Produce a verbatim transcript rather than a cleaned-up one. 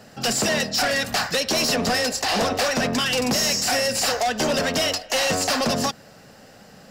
The set trip, vacation plans, on one point like my index is. So all you will ever get is some motherfucker.